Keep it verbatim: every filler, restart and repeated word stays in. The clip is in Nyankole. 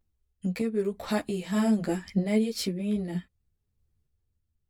nk'ebirikuha ihanga nari ekibiina.